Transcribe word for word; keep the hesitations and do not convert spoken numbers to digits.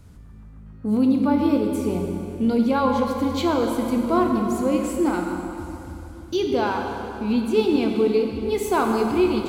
Вы не поверите, но я уже встречалась с этим парнем в своих снах. И да, видения были не самые приличные.